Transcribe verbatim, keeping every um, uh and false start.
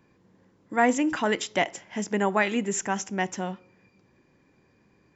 rising college debt has been a widely discussed matter